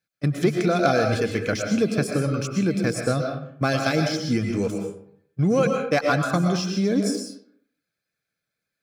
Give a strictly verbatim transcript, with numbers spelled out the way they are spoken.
Entwickler, äh, nicht Entwickler, Spieletesterinnen und Spieletester mal reinspielen durften. Nur der Anfang des Spiels